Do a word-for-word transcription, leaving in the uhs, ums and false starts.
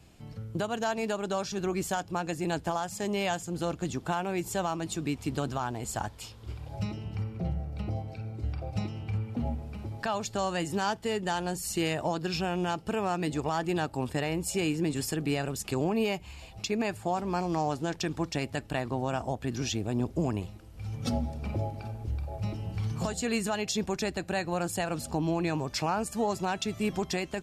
Dobar dan i dobrodošli u drugi sat magazina Talasanje. Ja sam Zorka Đukanović, sa vama ću biti do dvanaest sati. Kao što već znate, danas je održana prva međuvladina konferencija između Srbije i Evropske unije, čime je formalno označen početak pregovora o pridruživanju Uniji. Hoće li zvanični početak pregovora sa Evropskom unijom o članstvu označiti i početak